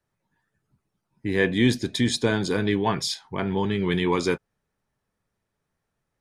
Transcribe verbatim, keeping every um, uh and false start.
He had used the two stones only once, one morning when he was at